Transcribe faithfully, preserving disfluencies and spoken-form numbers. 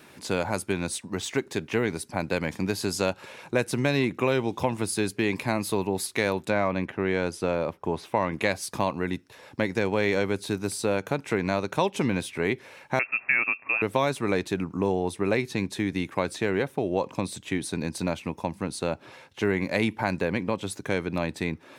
Uh, has been restricted during this pandemic, and this has uh, led to many global conferences being cancelled or scaled down in Korea as, uh, of course, foreign guests can't really make their way over to this uh, country. Now, the Culture Ministry has revised related laws relating to the criteria for what constitutes an international conference uh, during a pandemic, not just the COVID nineteen